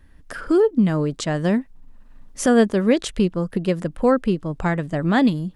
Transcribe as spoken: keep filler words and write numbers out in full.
could know each other so that the rich people could give the poor people part of their money,